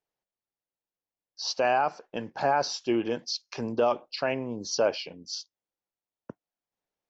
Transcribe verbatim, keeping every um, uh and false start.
Staff and past students conduct training sessions.